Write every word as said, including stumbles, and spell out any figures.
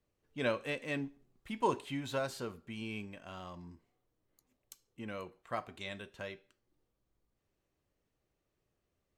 You know, and, and people accuse us of being, um, you know, propaganda type